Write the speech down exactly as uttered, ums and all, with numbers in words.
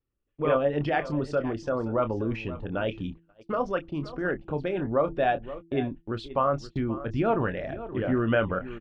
Well, and, and Jackson was suddenly selling Revolution to Nike. Smells Like Teen Spirit. Cobain wrote that in response to a deodorant ad, if you remember.